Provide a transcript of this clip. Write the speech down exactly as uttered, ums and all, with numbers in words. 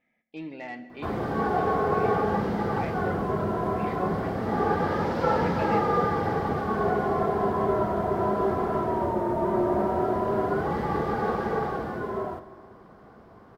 England এই